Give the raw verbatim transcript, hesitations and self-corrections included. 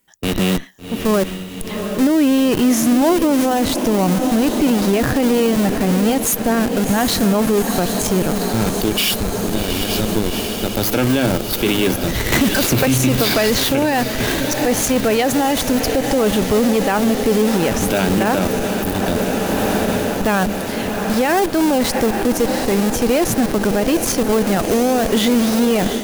Мгм. Вот. Ну и из нового что? Мы переехали наконец-то в нашу новую квартиру. А, точно, да, я забыл. Да, поздравляю с переездом. Спасибо большое. Спасибо. Я знаю, что у тебя тоже был недавно переезд, Да, да? недавно, недавно. Да. Я думаю, что будет интересно поговорить сегодня о жилье.